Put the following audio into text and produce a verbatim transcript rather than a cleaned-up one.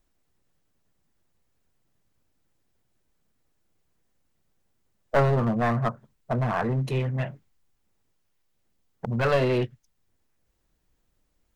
เออเหมือนกันครับปัญหาเล่นเกมเนี่ยผมก็เลย